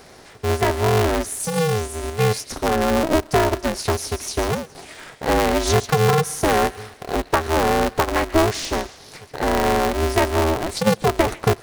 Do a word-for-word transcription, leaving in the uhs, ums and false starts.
Nous avons six illustres euh, auteurs de science-fiction. Euh, je commence euh, par, euh, par la gauche. Euh, nous avons Philippe Oberkopf,